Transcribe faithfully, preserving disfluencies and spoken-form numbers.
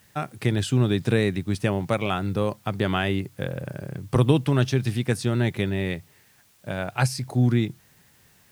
che nessuno dei tre di cui stiamo parlando abbia mai eh, prodotto una certificazione che ne eh, assicuri